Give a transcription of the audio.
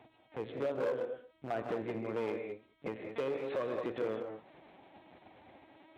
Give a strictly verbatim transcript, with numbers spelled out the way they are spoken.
His brother, Michael G. Murray, is State Solicitor.